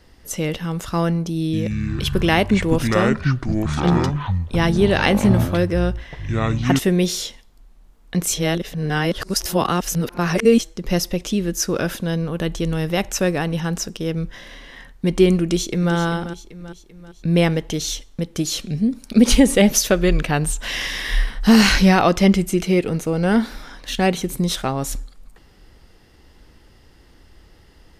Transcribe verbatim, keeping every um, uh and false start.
erzählt haben, Frauen, die ich begleiten ich durfte. Begleiten durfte. Und ja, jede einzelne Folge ja, jede hat für mich ein Ziel. Ich wusste vorab, die Perspektive zu öffnen oder dir neue Werkzeuge an die Hand zu geben, mit denen du dich immer, ich immer, ich immer, ich immer mehr mit dich, mit dich, mit dir selbst verbinden kannst. Ja, Authentizität und so, ne? Das schneide ich jetzt nicht raus.